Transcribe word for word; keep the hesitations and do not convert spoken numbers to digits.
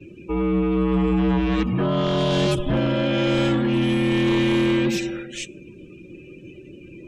would not perish.